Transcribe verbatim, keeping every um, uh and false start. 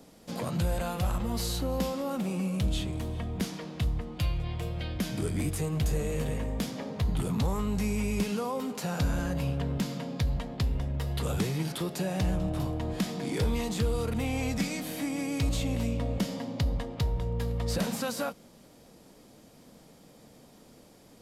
Quando eravamo solo amici, due vite intere, due mondi lontani. Tu avevi il tuo tempo, io i miei giorni difficili, senza sapere